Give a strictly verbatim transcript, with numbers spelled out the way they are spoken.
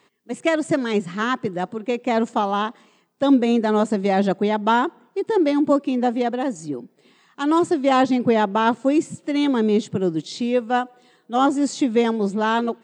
Mas quero ser mais rápida, porque quero falar também da nossa viagem a Cuiabá e também um pouquinho da Via Brasil. A nossa viagem em Cuiabá foi extremamente produtiva. Nós estivemos lá no,